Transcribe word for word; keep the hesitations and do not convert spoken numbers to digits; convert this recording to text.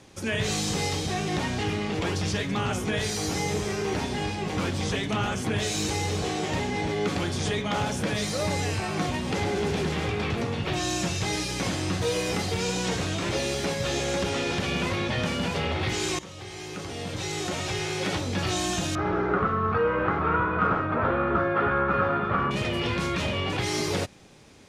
Snake, when she shake my snake, when she shake my snake, when she shake my snake.